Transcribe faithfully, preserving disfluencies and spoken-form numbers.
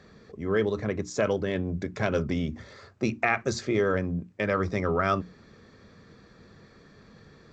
You were able to kind of get settled in to kind of the the atmosphere and, and everything around.